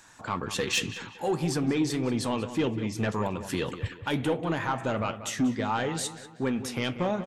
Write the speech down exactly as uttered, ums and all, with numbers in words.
conversation. Oh, he's amazing when he's on the field, but he's never on the field. I don't want to have that about two guys when Tampa